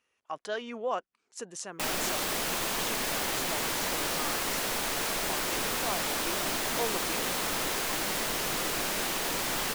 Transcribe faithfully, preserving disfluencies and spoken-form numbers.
I'll tell you what, said the samurai suddenly. All of you.